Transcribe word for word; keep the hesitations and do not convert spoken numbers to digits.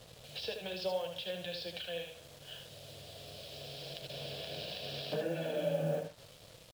Cette maison contienne des secrets.